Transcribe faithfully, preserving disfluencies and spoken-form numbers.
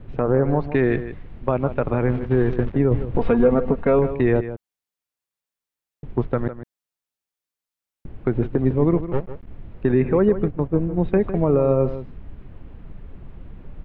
sabemos que van a tardar en ese sentido. O sea, ya me ha tocado que justamente pues de este mismo grupo, que le dije, oye, pues nos vemos, no sé, como a las